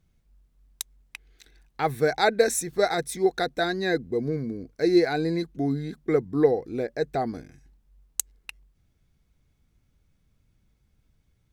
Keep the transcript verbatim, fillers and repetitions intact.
Ave aɖe si ƒe atiwo katã nye gbemumu eye alilikpo ʋi kple blɔ le etame.